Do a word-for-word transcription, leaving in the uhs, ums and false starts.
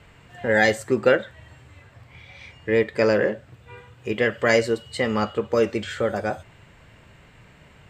Rice cooker red কালারের, এটার price হচ্ছে মাত্র পঁয়ত্রিশশো টাকা।